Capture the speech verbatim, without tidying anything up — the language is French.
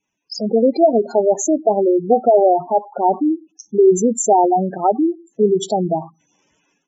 Son territoire est traversé par le Bokawer Hauptgraben, le Sitzer Landgraben et le Steinbach.